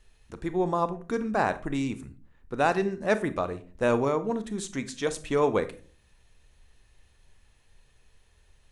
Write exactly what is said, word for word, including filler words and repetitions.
The people were marbled good and bad pretty even, but that didn't everybody. There were one or two streaks just pure wicked.